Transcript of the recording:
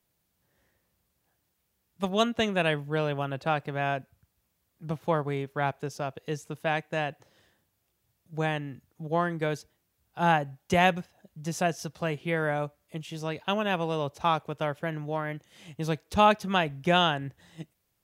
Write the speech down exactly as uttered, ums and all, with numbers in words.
The one thing that I really want to talk about before we wrap this up is the fact that when Warren goes, uh, Deb decides to play hero, and she's like, I want to have a little talk with our friend Warren. He's like, talk to my gun.